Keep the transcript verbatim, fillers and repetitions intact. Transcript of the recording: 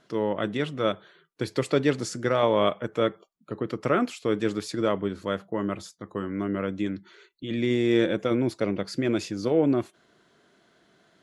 то одежда, то есть то, что одежда сыграла, это какой-то тренд, что одежда всегда будет в лайв-коммерс такой номер один, или это, ну, скажем так, смена сезонов?